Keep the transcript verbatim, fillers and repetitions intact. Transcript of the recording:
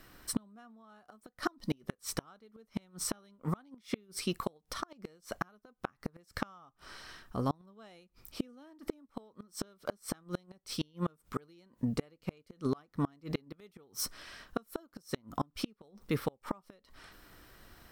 personal memoir of the company that started with him selling running shoes he called Tigers out of the back of his car. Along the way, he learned the importance of assembling a team of brilliant, dedicated, like-minded individuals, of focusing on people before profit,